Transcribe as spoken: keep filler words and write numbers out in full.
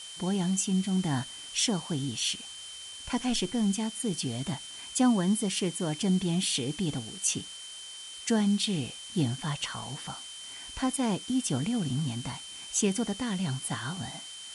博洋心中的社会意识。他开始更加自觉地将文字视作针砭时弊的武器。专制引发嘲讽，他在一九六零年代写作的大量杂文